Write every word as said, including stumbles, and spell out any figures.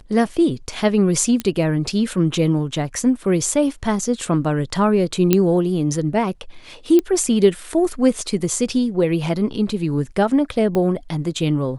Lafitte, having received a guarantee from General Jackson for his safe passage from Barataria to New Orleans and back, he proceeded forthwith to the city where he had an interview with Governor Claiborne and the general.